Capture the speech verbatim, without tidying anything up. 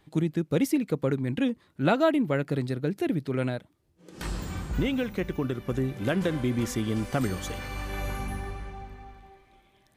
குறித்து பரிசீலிக்கப்படும் என்று லகார்டின் வழக்கறிஞர்கள் தெரிவித்துள்ளனர். நீங்கள் கேட்டுக்கொண்டிருப்பது லண்டன் பிபிசியின் தமிழோசை.